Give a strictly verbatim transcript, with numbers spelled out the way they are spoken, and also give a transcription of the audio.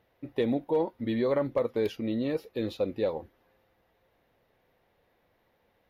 Temuco vivió gran parte de su niñez en Santiago.